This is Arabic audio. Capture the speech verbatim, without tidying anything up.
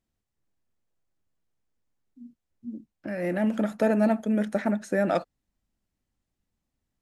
يعني انا ممكن اختار ان انا اكون مرتاحه نفسيا اكتر.